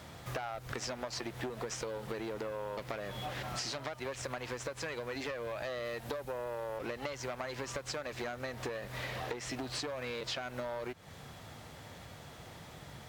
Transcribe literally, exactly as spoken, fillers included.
che si sono mosse di più in questo periodo a Palermo. Si sono fatte diverse manifestazioni, come dicevo, e dopo l'ennesima manifestazione finalmente le istituzioni ci hanno